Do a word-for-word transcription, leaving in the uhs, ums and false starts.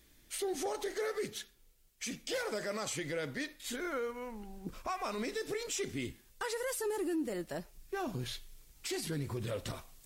Sunt foarte grăbit. Și chiar dacă n-aș fi grăbit, am anumite principii. Aș vrea să merg în Delta. Ia uzi, ce-ți veni cu Delta?